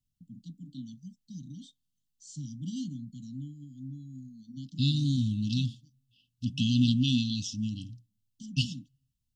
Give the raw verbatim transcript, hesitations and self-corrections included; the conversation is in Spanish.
¿Por qué? Porque las dos torres se abrieron para no... no, no ah, ¿verdad? Y quedó en el medio la señora. Tal cual.